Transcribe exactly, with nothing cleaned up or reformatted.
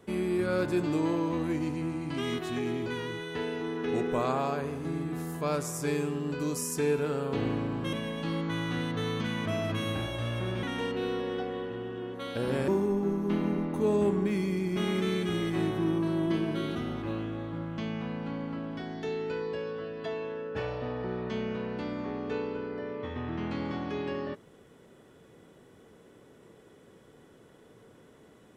Dia de noite, o pai fazendo serão. É comigo,